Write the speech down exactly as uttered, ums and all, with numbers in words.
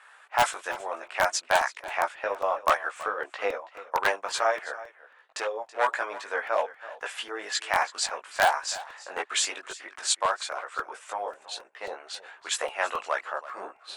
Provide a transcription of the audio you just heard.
Half of them were on the cat's back and half held on by her fur and tail, or ran beside her. Till, more coming to their help, the furious cat was held fast, and they proceeded to beat the sparks out of her with thorns and pins, which they handled like harpoons.